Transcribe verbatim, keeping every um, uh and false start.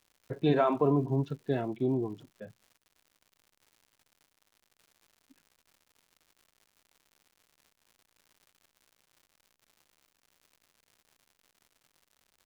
Actually Rampur में घूम सकते हैं हम, क्यों नहीं घूम सकते हैं।